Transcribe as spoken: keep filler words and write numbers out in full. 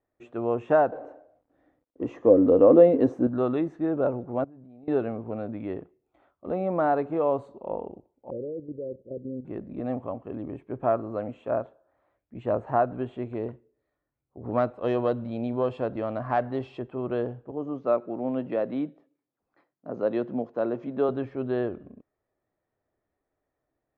داشته باشد اشکال داره. حالا این استدلالی است که بر حکومت دینی داره میکنه دیگه. حالا این معرکه آس آرا بوده قدیم که دیگه نمیخوام خیلی بهش بپردازم، این شرح بیش از حد بشه که حکومت آیا باید دینی باشد یا نه، حدش چطوره. به خصوص در قرون جدید نظریات مختلفی داده شده.